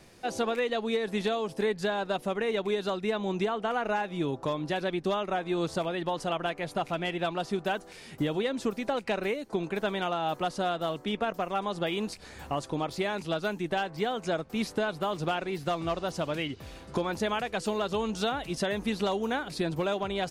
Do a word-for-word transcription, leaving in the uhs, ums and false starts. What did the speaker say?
A Sabadell avui és dijous tretze de febrer i avui és el Dia Mundial de la Ràdio. Com ja és habitual, Ràdio Sabadell vol celebrar aquesta efemèride amb la ciutat i avui hem sortit al carrer, concretament a la plaça del Pi, per parlar amb els veïns, els comerciants, les entitats i els artistes dels barris del nord de Sabadell. Comencem ara, que són les onze i serem fins la una. Si ens voleu venir a